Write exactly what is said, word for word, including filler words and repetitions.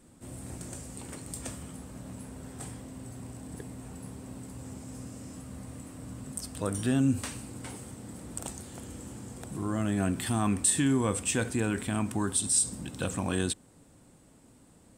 It's plugged in. We're running on COM two. I've checked the other COM ports. It's, it definitely is.